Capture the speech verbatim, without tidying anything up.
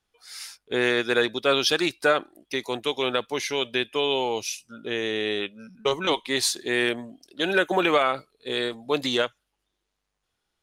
eh, de la diputada socialista, que contó con el apoyo de todos eh, los bloques. Eh, Leonela, ¿cómo le va? Eh, buen día.